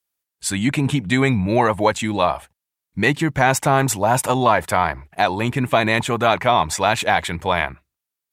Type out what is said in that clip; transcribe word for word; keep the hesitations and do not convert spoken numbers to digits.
so you can keep doing more of what you love. Make your pastimes last a lifetime at Lincoln Financial dot com slash action plan.